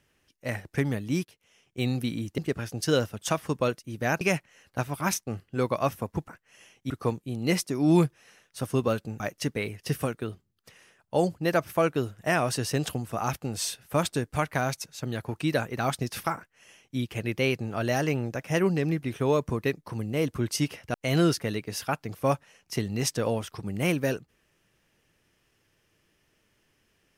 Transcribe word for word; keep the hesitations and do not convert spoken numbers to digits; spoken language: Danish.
af Premier League, inden vi i den bliver præsenteret for topfodbold i verden, der forresten lukker op for publikum i næste uge, så fodbolden vej tilbage til folket. Og netop folket er også centrum for aftens første podcast, som jeg kunne give dig et afsnit fra. I Kandidaten og Lærlingen, der kan du nemlig blive klogere på den kommunalpolitik, der andet skal lægges retning for til næste års kommunalvalg.